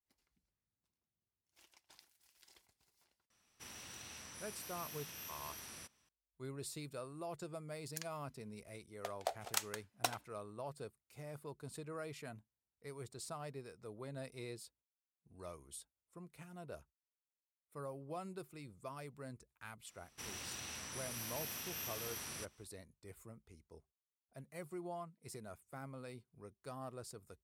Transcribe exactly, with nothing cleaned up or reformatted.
Let's start with art. We received a lot of amazing art in the eight-year-old category, and after a lot of careful consideration, it was decided that the winner is Rose from Canada for a wonderfully vibrant abstract piece where multiple colours represent different people, and everyone is in a family regardless of the